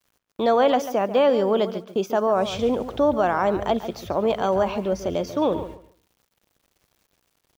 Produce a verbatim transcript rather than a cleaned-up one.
نوال السعداوي ولدت في سبعة وعشرين أكتوبر عام ألف وتسعمائة وواحد وثلاثين.